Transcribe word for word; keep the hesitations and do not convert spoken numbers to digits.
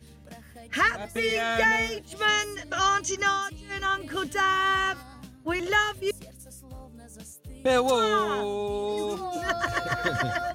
Happy engagement, Auntie Nadia and Uncle Dav. We love you. Farewell.